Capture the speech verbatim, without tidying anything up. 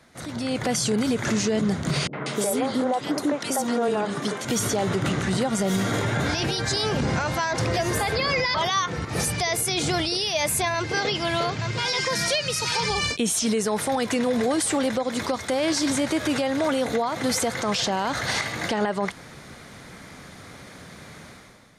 Intrigués et passionnés les plus jeunes. Zelda retrouve Esmeralda, une invitée spéciale depuis plusieurs années. Les Vikings, enfin un truc comme ça, là. Voilà, c'était assez joli et assez un peu rigolo. Les costumes, ils sont trop beaux. Et si les enfants étaient nombreux sur les bords du cortège, ils étaient également les rois de certains chars, car l'aventure